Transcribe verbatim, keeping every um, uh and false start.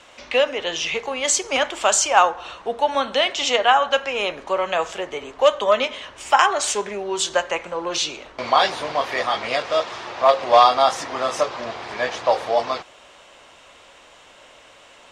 câmeras de reconhecimento facial. O comandante-geral da P M, Coronel Frederico Ottoni, fala sobre o uso da tecnologia. Mais uma ferramenta para atuar na segurança pública, né, de tal forma